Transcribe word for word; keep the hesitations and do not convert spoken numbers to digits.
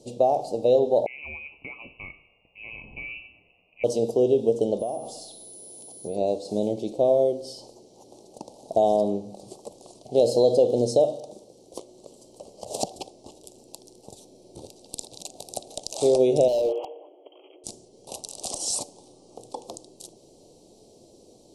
box available. What's included within the box? We have some energy cards. Um, yeah, so let's open this up. Here we have